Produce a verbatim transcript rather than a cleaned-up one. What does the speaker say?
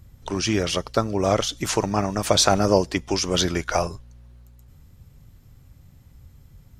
Crugies rectangulars i formant una façana del tipus basilical.